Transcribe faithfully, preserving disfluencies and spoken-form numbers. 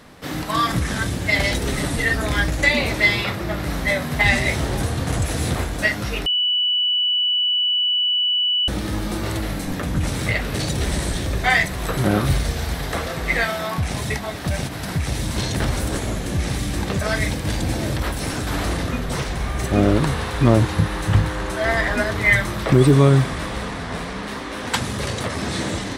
Mom okay. She doesn't want to say anything, so she say okay. But she yeah. Alright. Yeah. So we'll be home soon. I love you. Alright. Bye. Alright, I love you. Me too, buddy.